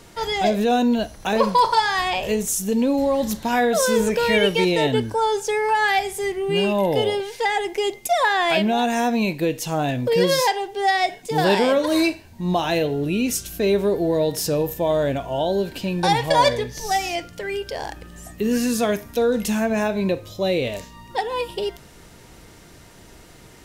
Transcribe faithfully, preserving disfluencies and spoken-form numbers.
I've done. I've, Why? It's the New World's Pirates of the Caribbean. I was going to get them to close their eyes, and we no. could have had a good time. I'm not having a good time. We had a bad time. Literally, my least favorite world so far in all of Kingdom I've Hearts. I've had to play it three times. This is our third time having to play it. And I hate